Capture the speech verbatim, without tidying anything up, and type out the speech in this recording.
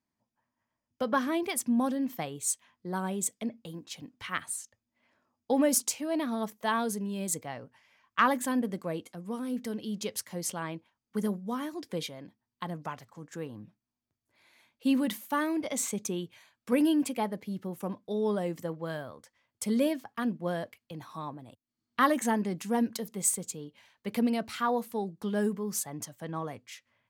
But behind its modern face lies an ancient past. Almost two and a half thousand years ago, Alexander the Great arrived on Egypt's coastline with a wild vision and a radical dream. He would found a city bringing together people from all over the world to live and work in harmony. Alexander dreamt of this city becoming a powerful global centre for knowledge,